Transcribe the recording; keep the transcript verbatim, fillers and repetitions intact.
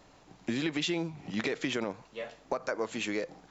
Usually fishing, you get fish or no? Yeah. What type of fish you get?